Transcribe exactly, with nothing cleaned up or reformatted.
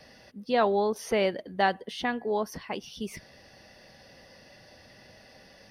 Jewell said that Shank was his